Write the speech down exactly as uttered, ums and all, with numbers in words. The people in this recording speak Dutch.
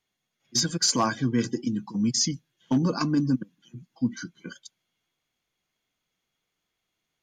Deze verslagen werden in de commissie zonder amendementen goedgekeurd.